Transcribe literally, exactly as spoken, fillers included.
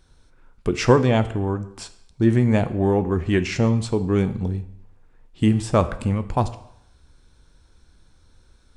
But shortly afterwards, leaving that world where he had shone so brilliantly, he himself became apostate.